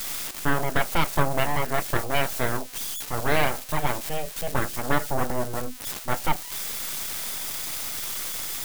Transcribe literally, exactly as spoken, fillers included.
มาในบัตรแรกตรงนั้นนะครับสองแรกแล้วแต่ว่าถ้าอย่างที่ที่บอกกันว่าตัวเดิมมันบัตร